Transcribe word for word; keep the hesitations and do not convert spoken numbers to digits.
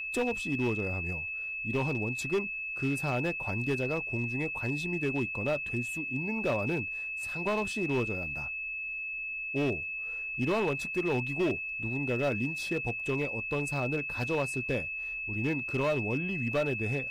특정없이 이루어져야 하며 이러한 원칙은 그 사안의 관계자가 공중에 관심이 되고 있거나 될 수 있는가와는 상관없이 이루어져야 한다. 오. 이러한 원칙들을 어기고 누군가가 린치의 법정에 어떤 사안을 가져왔을 때 우리는 그러한 원리 위반에 대해